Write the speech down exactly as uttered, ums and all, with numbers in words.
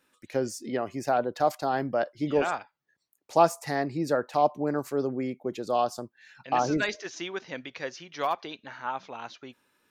because, you know, he's had a tough time, but he goes yeah. plus ten. He's our top winner for the week, which is awesome. And this uh, is nice to see with him because he dropped eight and a half last week